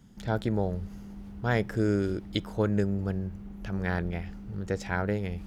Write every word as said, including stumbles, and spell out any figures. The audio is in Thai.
เช้ากี่โมงไม่คืออีกคนนึงมันทำงานไงมันจะเช้าได้ไง